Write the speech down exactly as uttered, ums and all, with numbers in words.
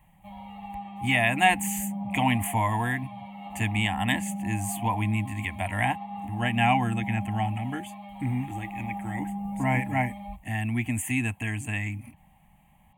Yeah, and that's going forward, to be honest, is what we needed to get better at. Right now, we're looking at the raw numbers, mm-hmm. like in the growth. Right, right. And we can see that there's a